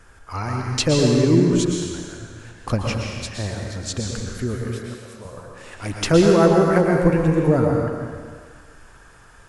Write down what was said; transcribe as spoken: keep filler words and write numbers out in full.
I tell you, said the man, clenching his hands and stamping furiously on the floor, I tell you I won't have him put into the ground.